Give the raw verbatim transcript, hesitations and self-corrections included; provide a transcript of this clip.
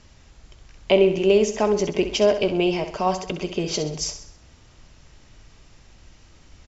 and if delays come into the picture it may have cost implications.